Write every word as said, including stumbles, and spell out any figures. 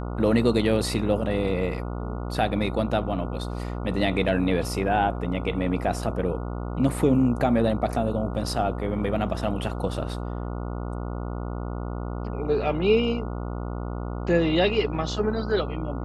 Lo único que yo sí logré, o sea, que me di cuenta, bueno, pues me tenía que ir a la universidad, tenía que irme de mi casa, pero no fue un cambio tan impactante como pensaba, que me iban a pasar muchas cosas. A mí te diría que más o menos de lo mismo.